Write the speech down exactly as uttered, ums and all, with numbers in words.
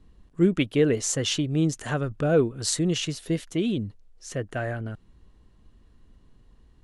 Ruby Gillis says she means to have a beau as soon as she's fifteen, said Diana.